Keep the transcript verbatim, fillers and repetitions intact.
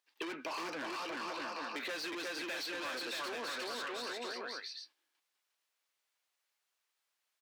It would bother me because it was the best part of the story.